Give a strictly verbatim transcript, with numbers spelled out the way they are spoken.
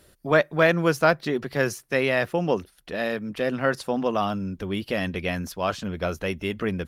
When, when was that due? Because they uh, fumbled. Um, Jalen Hurts fumbled on the weekend against Washington because they did bring the